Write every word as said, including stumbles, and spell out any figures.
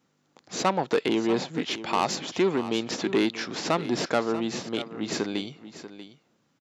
Some of the areas reached past still remains today through some discoveries made recently.